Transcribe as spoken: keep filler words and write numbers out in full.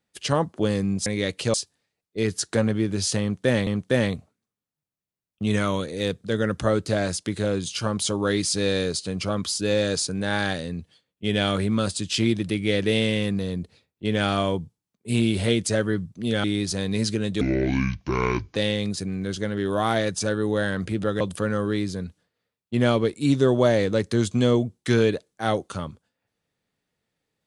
if Trump wins and get killed, it's going to be the same thing. Same thing. You know, if they're going to protest because Trump's a racist and Trump's this and that, and, you know, he must have cheated to get in, and, you know, he hates every, you know, and he's going to do all these bad things, and there's going to be riots everywhere, and people are going to for no reason, you know, but either way, like, there's no good outcome.